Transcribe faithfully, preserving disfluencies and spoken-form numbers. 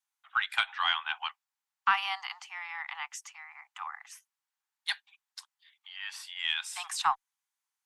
pretty cut and dry on that one. High-end interior and exterior doors. Yep. Yes, yes. Thanks, Charles.